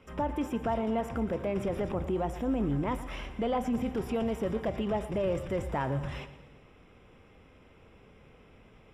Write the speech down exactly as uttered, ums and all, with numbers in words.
participar en las competencias deportivas femeninas de las instituciones educativas de este estado.